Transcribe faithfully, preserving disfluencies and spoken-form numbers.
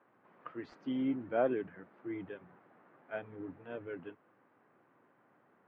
Christine valued her freedom and would never deny it.